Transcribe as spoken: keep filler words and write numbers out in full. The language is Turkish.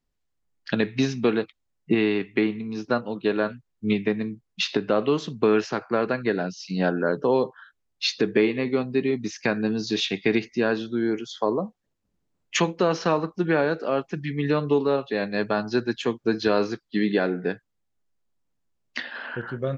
Hani biz böyle e, beynimizden o gelen midenin işte daha doğrusu bağırsaklardan gelen sinyallerde o işte beyne gönderiyor. Biz kendimizce şeker ihtiyacı duyuyoruz falan. Çok daha sağlıklı bir hayat artı bir milyon dolar yani bence de çok da cazip gibi geldi. Peki ben